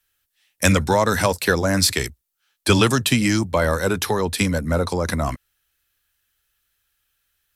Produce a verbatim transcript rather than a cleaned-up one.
and the broader healthcare landscape, delivered to you by our editorial team at Medical Economics.